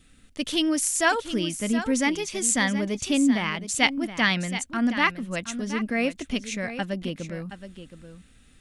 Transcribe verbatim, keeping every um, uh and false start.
The king was so pleased that he presented his son with a tin badge set with diamonds, on the back of which was engraved the picture of a gigaboo.